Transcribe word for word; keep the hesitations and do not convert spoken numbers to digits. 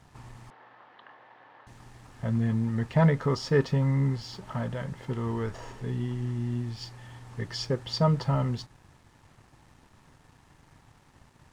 And then mechanical settings, I don't fiddle with these, except sometimes